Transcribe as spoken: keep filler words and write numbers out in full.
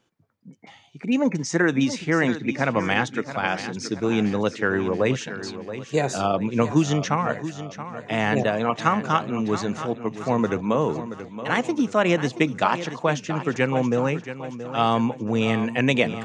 You could even consider these hearings to be kind of a master class in civilian-military relations. Yes. Um, you know, who's in charge? And, uh, you know, Tom Cotton was in full performative mode. And I think he thought he had this big gotcha question for General Milley um, when, and again,